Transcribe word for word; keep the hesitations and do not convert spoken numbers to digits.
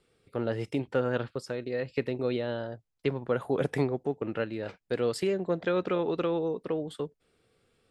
Con las distintas responsabilidades que tengo ya, tiempo para jugar tengo poco en realidad. Pero sí encontré otro, otro, otro uso.